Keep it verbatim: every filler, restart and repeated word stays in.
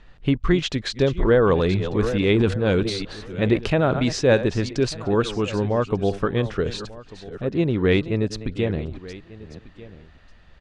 He preached extemporarily with the aid of notes, and it cannot be said that his discourse was remarkable for interest, at any rate in its beginning.